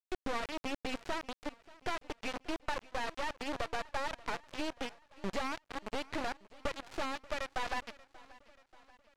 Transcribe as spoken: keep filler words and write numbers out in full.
ਦਿਹਾੜੀ ਦੀ ਦੇਸ਼ਾਂ ਵਿੱਚ ਘੱਟ ਗਿਣਤੀ ਭਾਈਚਾਰਿਆਂ ਦੀ ਲਗਾਤਾਰ ਅੱਗੇ ਦੀ ਜਾਂਚ ਵੇਖਣਾ ਪਰੇਸ਼ਾਨ ਕਰਨ ਵਾਲਾ ਹੈ।